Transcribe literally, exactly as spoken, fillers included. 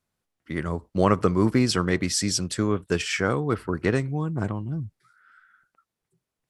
you know, one of the movies or maybe season two of the show if we're getting one. I don't know.